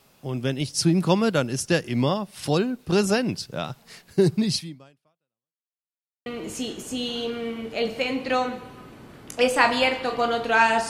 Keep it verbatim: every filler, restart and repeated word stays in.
Und wenn ich zu ihm komme, dann ist er immer voll präsent. Ja? Nicht wie mein Vater. Si, si el centro es abierto con otras